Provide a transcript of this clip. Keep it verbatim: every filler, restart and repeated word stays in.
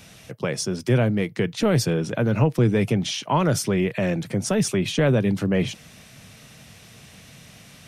places? Did I make good choices? And then hopefully they can sh- honestly and concisely share that information.